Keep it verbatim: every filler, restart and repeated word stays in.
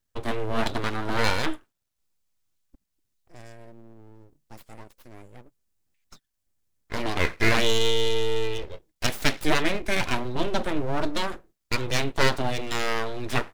open world ma non lo è. Ehm, basta l'altro meglio. Allora, lei effettivamente è un mondo open world ambientato in uh, un Giappone